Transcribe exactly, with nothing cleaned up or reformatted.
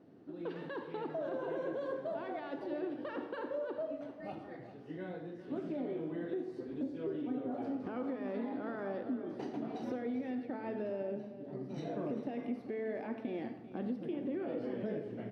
I got you. You're gonna, this Look is at it. The weirdest, so just see where you go. Okay, alright. So are you going to try the Kentucky Spirit? I can't. I just can't do it.